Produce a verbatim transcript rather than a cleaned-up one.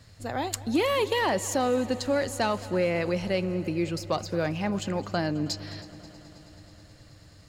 Is that right? Yeah, yeah. So the tour itself, we're, we're hitting the usual spots. We're going Hamilton, Auckland,